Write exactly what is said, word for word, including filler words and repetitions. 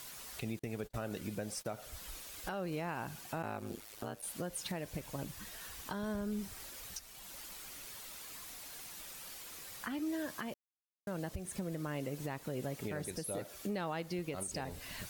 Can you think of a time that you've been stuck? Oh yeah. Um, let's let's try to pick one. Um, I'm not. I no, nothing's coming to mind exactly. Like you for specific. No, I do get I'm stuck. Kidding.